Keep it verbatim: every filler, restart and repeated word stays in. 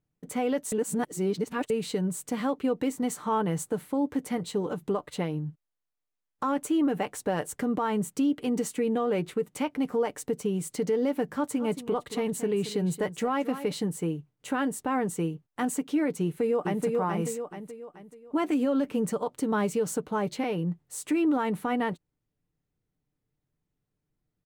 Tailored solutions to help your business harness the full potential of blockchain. Our team of experts combines deep industry knowledge with technical expertise to deliver cutting-edge blockchain solutions that drive efficiency, transparency, and security for your enterprise. Whether you're looking to optimize your supply chain, streamline finance